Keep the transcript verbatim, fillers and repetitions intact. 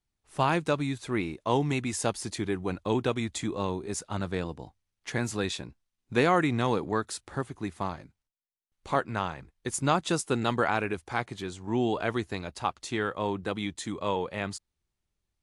five W three O may be substituted when O W two O is unavailable. Translation: they already know it works perfectly fine. Part nine. It's not just the number additive packages rule everything. A top-tier O W two O A M S